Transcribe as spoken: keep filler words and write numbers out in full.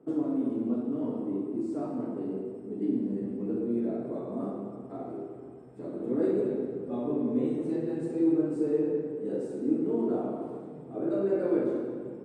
સ્વામી હિંમત ન હતી કે શા માટે મીટિંગને મુલતવી રાખવામાં આવી. ચાલો જોડાઈ ગયું. તો આપણું મેઇન સેન્ટેન્સ કયું બનશે? યસ, યુ નો નાઉ. હવે તમને ખબર છે